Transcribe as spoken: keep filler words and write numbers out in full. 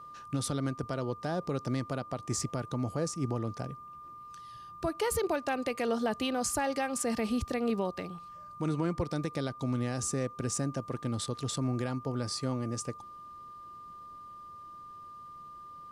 no solamente para votar, pero también para participar como juez y voluntario. ¿Por qué es importante que los latinos salgan, se registren y voten? Bueno, es muy importante que la comunidad se presente porque nosotros somos una gran población en este